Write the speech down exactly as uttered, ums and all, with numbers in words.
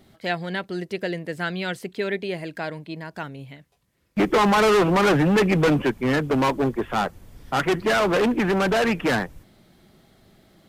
क्या होना पॉलिटिकल इंतजामिया और सिक्योरिटी एहलकारों की नाकामी है। ये तो हमारा रोजमर्रा जिंदगी बन चुकी है धमाकों के साथ। आखिर क्या होगा, इनकी जिम्मेदारी क्या है?